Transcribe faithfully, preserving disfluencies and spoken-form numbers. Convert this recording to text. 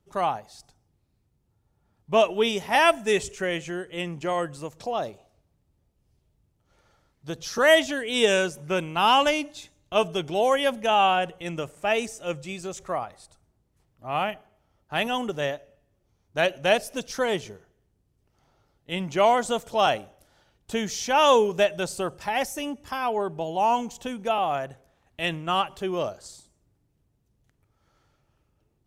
Christ. But we have this treasure in jars of clay. The treasure is the knowledge of the glory of God in the face of Jesus Christ. All right? Hang on to that. That that's the treasure. In jars of clay. To show that the surpassing power belongs to God and not to us.